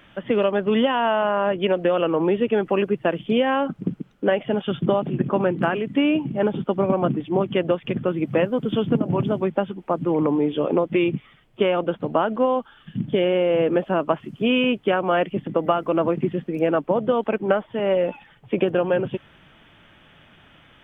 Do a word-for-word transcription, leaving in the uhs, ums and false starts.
Σίγουρα με δουλειά γίνονται όλα νομίζω και με πολλή πειθαρχία. Να έχεις ένα σωστό αθλητικό mentality, ένα σωστό προγραμματισμό και εντός και εκτός γηπέδου, ώστε να μπορείς να βοηθάς από παντού νομίζω. Ενώ ότι και όντας στον πάγκο και μέσα βασική και άμα έρχεσαι στον πάγκο να βοηθήσεις για ένα πόντο, πρέπει να είσαι συγκεντρωμένος.